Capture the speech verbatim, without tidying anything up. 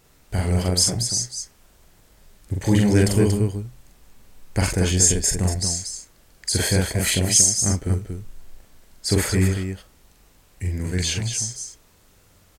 par leur absence. Nous pourrions être heureux, partager cette danse, se faire confiance un peu, s'offrir une nouvelle chance.